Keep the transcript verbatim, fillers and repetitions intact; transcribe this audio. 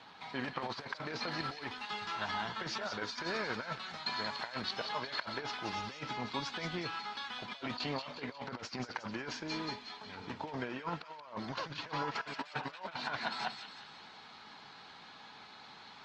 servir pra você a cabeça de boi. Uhum. Eu pensei, ah, deve ser, né? Vem a carne, só vem a cabeça com os dentes, com tudo, você tem que, com o palitinho lá, pegar um pedacinho da cabeça e, e comer. E eu não tava muito animado, não.